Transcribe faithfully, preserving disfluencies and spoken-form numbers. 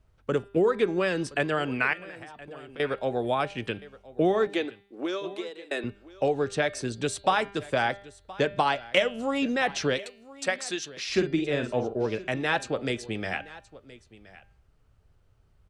But if Oregon wins and they're a nine and a half point favorite over Washington, Oregon will get in over Texas, despite the fact that by every metric, Texas should be in over Oregon. And that's what makes me mad.